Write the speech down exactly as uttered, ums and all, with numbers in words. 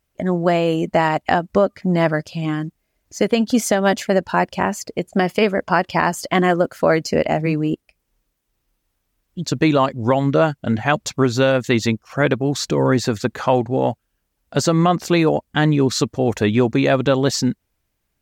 in a way that a book never can. So thank you so much for the podcast. It's my favorite podcast, and I look forward to it every week. To be like Rhonda and help to preserve these incredible stories of the Cold War, as a monthly or annual supporter, you'll be able to listen